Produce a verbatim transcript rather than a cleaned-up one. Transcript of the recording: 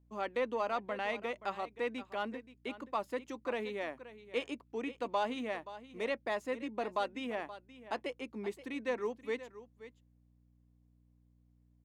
ਤੁਹਾਡੇ ਦੁਆਰਾ ਬਣਾਏ ਗਏ ਅਹਾਤੇ ਦੀ ਕੰਧ ਇੱਕ ਪਾਸੇ ਝੁਕ ਰਹੀ ਹੈ। ਇਹ ਇੱਕ ਪੂਰੀ ਤਬਾਹੀ ਹੈ, ਮੇਰੇ ਪੈਸੇ ਦੀ ਬਰਬਾਦੀ ਹੈ ਅਤੇ ਇੱਕ ਮਿਸਤਰੀ ਦੇ ਰੂਪ ਵਿੱਚ